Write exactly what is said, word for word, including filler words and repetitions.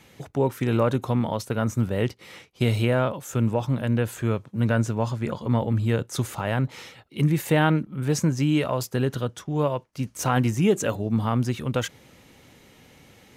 Hochburg. Viele Leute kommen aus der ganzen Welt hierher für ein Wochenende, für eine ganze Woche, wie auch immer, um hier zu feiern. Inwiefern wissen Sie aus der Literatur, ob die Zahlen, die Sie jetzt erhoben haben, sich unterscheiden?